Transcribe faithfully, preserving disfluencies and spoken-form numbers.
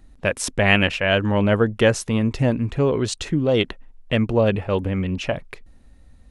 That Spanish admiral never guessed the intent until it was too late, and blood held him in check.